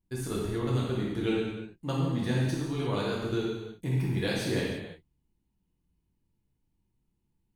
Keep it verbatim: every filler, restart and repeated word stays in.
ശ്രദ്ധയോടെ നട്ട വിത്തുകൾ നമ്മൾ വിചാരിച്ചതുപോലെ വളരാത്തത് എനിക്ക് നിരാശയായി.